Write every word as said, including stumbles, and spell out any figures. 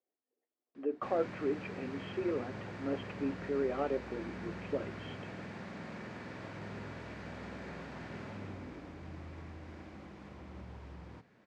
The cartridge and sealant must be periodically replaced.